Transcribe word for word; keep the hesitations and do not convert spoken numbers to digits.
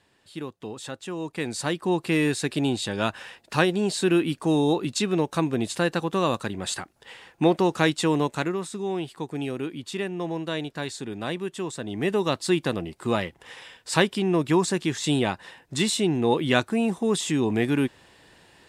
広人社長兼最高経営責任者が退任する意向を一部の幹部に伝えたことが分かりました。元会長のカルロス・ゴーン被告による一連の問題に対する内部調査に目処がついたのに加え、最近の業績不振や自身の役員報酬をめぐる